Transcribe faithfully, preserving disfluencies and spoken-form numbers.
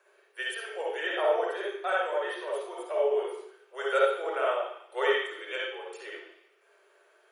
The team will be awarded annual National Sports Awards, with that honor going to the netball team.